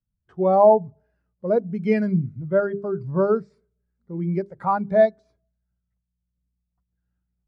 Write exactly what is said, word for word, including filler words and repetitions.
twelve. But let's begin in the very first verse so we can get the context.